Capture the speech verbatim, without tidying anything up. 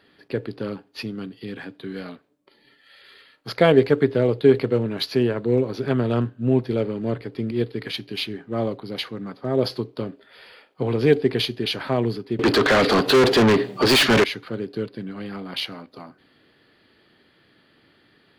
Capital címen érhető el. A Skyway Capital a tőkebevonás céljából az em el em Multilevel Marketing értékesítési vállalkozásformát választotta, ahol az értékesítés a hálózatépítők által történik, az ismerősök felé történő ajánlás által.